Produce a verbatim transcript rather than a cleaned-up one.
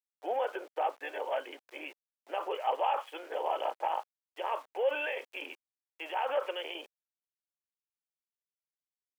हुकूमत इंसाफ देने वाली थी, न कोई आवाज सुनने वाला था, जहां बोलने की इजाजत नहीं,